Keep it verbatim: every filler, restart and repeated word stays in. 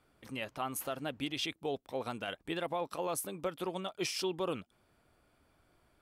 Таныстарына берешек болып қалғандар. Петропавл қаласының бір тұрғыны үш жыл бұрын